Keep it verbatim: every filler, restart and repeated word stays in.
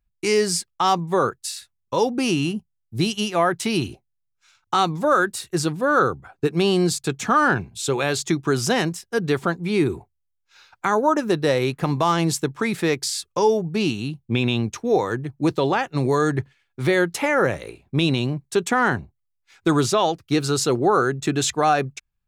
is obvert. O B V E R T. Obvert is a verb that means to turn so as to present a different view. Our word of the day combines the prefix O B, meaning toward, with the Latin word vertere, meaning to turn. The result gives us a word to describe